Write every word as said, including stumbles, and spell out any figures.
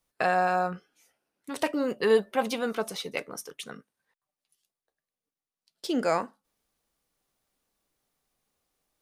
w takim prawdziwym procesie diagnostycznym. Kingo,